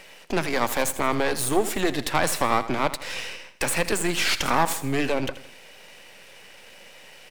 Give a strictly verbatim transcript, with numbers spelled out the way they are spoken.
nach ihrer Festnahme so viele Details verraten hat, das hätte sich strafmildernd